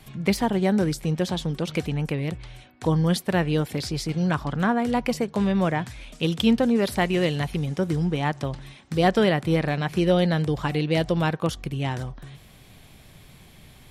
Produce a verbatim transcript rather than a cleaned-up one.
desarrollando distintos asuntos que tienen que ver con nuestra diócesis, en una jornada en la que se conmemora el quinto aniversario del nacimiento de un beato, beato de la tierra, nacido en Andújar, el beato Marcos Criado.